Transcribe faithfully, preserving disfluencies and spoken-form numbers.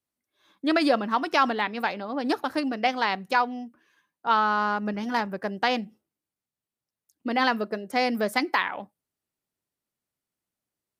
Nhưng bây giờ mình hổng có cho mình làm như vậy nữa, và nhất là khi mình đang làm trong ờ, mình đang làm về content. Mình đang làm về content, về sáng tạo.